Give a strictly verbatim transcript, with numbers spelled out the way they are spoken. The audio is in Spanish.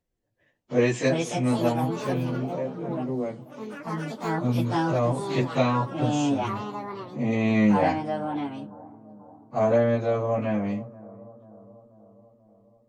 Pero ese Pero ese nos da acceso mucho el lugar, el lugar ¿Qué estamos, qué donde estamos estamos, qué pensando? estamos Eh, ya. pensando. Eh, Ahora me ya. toca una a mí. Ahora me toca una a mí.